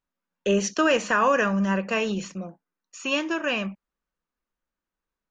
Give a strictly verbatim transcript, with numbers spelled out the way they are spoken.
Esto es ahora un arcaísmo, siendo reemplazado